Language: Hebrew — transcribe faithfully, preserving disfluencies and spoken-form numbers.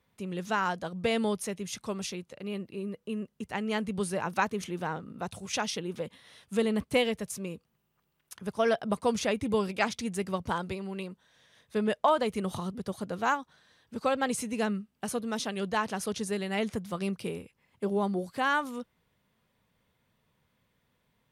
סטים לבד, הרבה מאוד סטים שכל מה שהתעניינתי בו זה הבטים שלי וה, והתחושה שלי ו, ולנטר את עצמי. וכל מקום שהייתי בו הרגשתי את זה כבר פעם באימונים. ומאוד הייתי נוכחת בתוך הדבר, וכל הזמן ניסיתי גם לעשות מה שאני יודעת לעשות, שזה לנהל את הדברים כאירוע מורכב.